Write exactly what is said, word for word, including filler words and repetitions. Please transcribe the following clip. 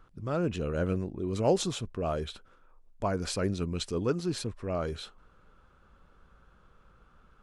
The manager evidently was also surprised by the signs of Mister Lindsay's surprise.